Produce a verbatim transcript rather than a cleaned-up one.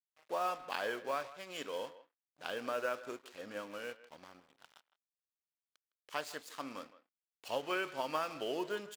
과 말과 행위로 날마다 그 계명을 범합니다. 팔십삼 문 법을 범한 모든